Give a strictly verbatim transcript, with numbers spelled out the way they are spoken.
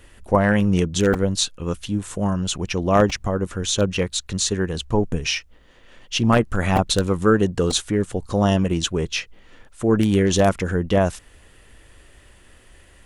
requiring the observance of a few forms which a large part of her subjects considered as popish, she might perhaps have averted those fearful calamities which, forty years after her death,